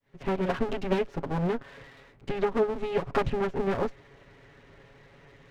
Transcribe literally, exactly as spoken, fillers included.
Die Lachen geht die Welt zugrunde, die doch irgendwie auch ganz schön was in mir aus